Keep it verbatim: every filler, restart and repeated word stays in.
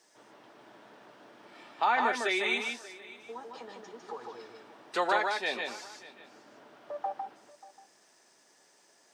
Hi, Mercedes. What can I do for you? Directions. Directions.